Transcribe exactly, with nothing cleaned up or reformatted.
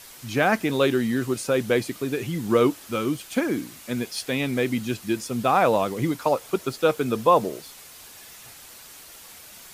Jack in later years would say basically that he wrote those too, and that Stan maybe just did some dialogue. He would call it put the stuff in the bubbles.